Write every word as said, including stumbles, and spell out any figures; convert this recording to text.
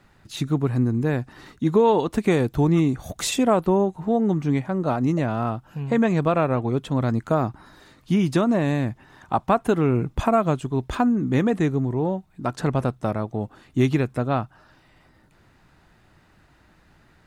지급을 했는데 이거 어떻게 돈이 혹시라도 후원금 중에 한 거 아니냐 음. 해명해봐라라고 요청을 하니까 이 이전에 아파트를 팔아가지고 판 매매 대금으로 낙찰을 받았다라고 얘기를 했다가